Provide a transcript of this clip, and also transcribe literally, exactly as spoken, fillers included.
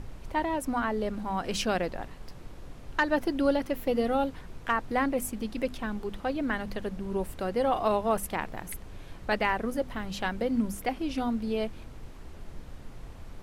تر از معلم‌ها اشاره دارد. البته دولت فدرال قبلا رسیدگی به کمبودهای مناطق دورافتاده را آغاز کرده است و در روز پنجشنبه نوزدهم ژانویه